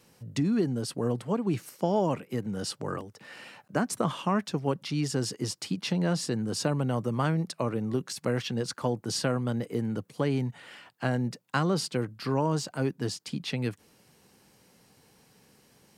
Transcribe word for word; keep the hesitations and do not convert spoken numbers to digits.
do in this world? What are we for in this world? That's the heart of what Jesus is teaching us in the Sermon on the Mount, or in Luke's version, it's called the Sermon in the Plain. And Alistair draws out this teaching of